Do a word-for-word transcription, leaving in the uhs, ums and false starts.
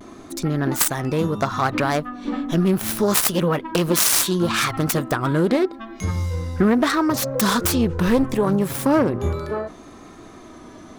afternoon on a Sunday with a hard drive and being forced to get whatever she happened to have downloaded? Remember how much data you burned through on your phone?